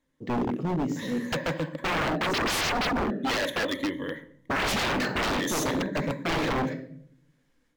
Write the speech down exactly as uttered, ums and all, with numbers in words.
Dude, let me see. Yeah, it's Bradley Cooper.